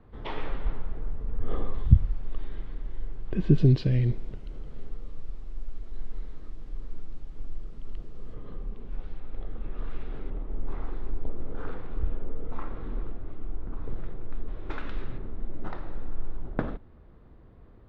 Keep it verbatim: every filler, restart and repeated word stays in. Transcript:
This is insane.